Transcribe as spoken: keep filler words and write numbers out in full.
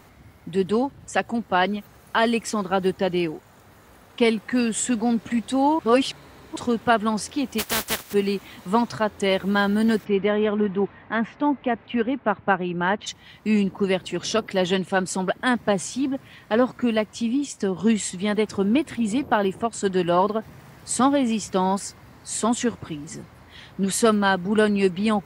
De dos, sa compagne, Alexandra de Taddeo. Quelques secondes plus tôt, Pavlansky était interpellé, ventre à terre, main menottée derrière le dos, instant capturé par Paris Match. Une couverture choc, la jeune femme semble impassible alors que l'activiste russe vient d'être maîtrisé par les forces de l'ordre, sans résistance, sans surprise. Nous sommes à Boulogne-Billancourt.